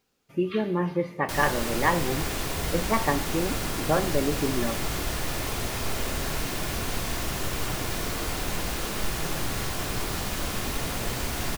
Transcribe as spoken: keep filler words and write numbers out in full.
El sencillo más destacado del álbum es la canción "Don't Believe in Love".